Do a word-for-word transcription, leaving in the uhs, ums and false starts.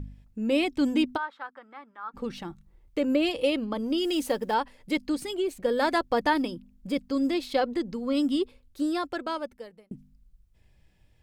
में तुं'दी भाशा कन्नै नाखुश आं ते में एह् मन्नी निं सकदा जे तुसें गी इस गल्ला दा पता नेईं जे तुं'दे शब्द दुएं गी कि'यां प्रभावत करदे न।